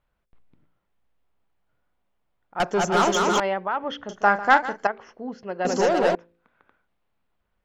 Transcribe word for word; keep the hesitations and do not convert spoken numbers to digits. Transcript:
А ты знал, что моя бабушка так как так вкусно готовит?